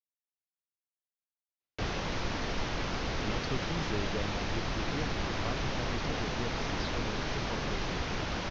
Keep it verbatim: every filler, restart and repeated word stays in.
L'entreprise a également découvert un programme permettant de voir ses soins de ses propriétés.